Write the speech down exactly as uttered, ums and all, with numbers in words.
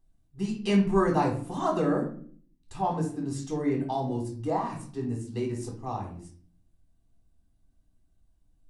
The emperor thy father? Thomas the Nestorian almost gasped in this latest surprise.